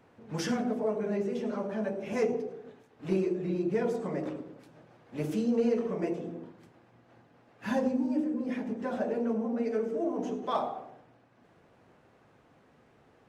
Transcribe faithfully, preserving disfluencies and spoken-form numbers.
مشاركة في اورجنايزيشن او كانت هيد لجيرلز كوميتي لفيميل كوميتي، هذه مية بالمية حتتدخل لانهم هم يعرفوهم شطار.